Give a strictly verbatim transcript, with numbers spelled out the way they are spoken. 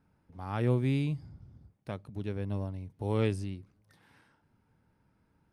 májový tak bude venovaný poézii.